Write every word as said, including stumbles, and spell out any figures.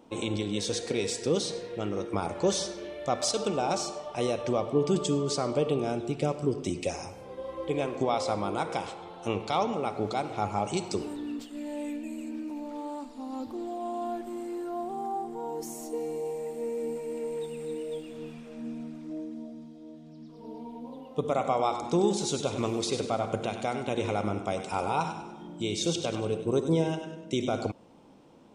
Injil Yesus Kristus menurut Markus bab sebelas ayat dua puluh tujuh sampai dengan tiga puluh tiga. Dengan kuasa manakah engkau melakukan hal-hal itu? Beberapa waktu sesudah mengusir para pedagang dari halaman bait Allah, Yesus dan murid-muridnya tiba ke